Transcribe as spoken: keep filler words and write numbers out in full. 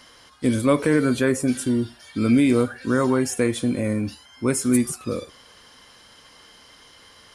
It is located adjacent to Lamia railway station and Westleagues Club.